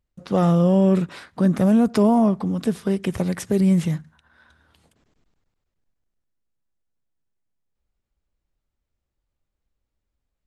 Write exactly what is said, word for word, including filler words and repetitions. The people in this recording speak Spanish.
tatuador. Cuéntamelo todo, ¿cómo te fue? ¿Qué tal la experiencia?